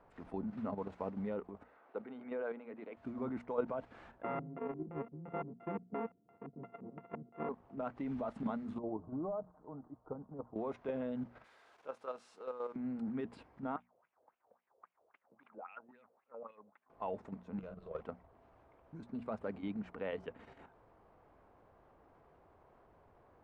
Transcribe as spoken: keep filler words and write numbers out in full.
gefunden, aber das war mehr, da bin ich mehr oder weniger direkt drüber gestolpert. Nach dem, was man so hört, und ich könnte mir vorstellen, dass das ähm, mit na, Glasie äh, auch funktionieren sollte. Ich wüsste nicht, was dagegen spräche.